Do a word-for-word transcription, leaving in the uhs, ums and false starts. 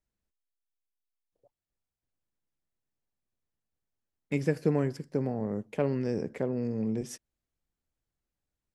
Exactement, exactement. Euh, qu'allons, qu'allons laisser.